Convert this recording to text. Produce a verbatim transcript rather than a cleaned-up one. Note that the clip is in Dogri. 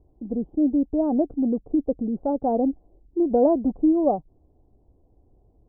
दृश्यें दी भयानक मनुक्खी तकलीफा कारण में बड़ा दुखी होआ।